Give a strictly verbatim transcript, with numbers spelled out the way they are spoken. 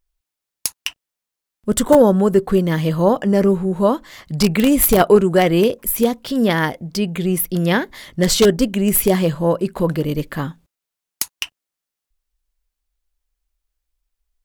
Utuko wa mũthĩ kwĩna heho na rũhuho, degrees cia ũrugarĩ cia kinya degrees inya, nacio degrees cia heho ikongerereka.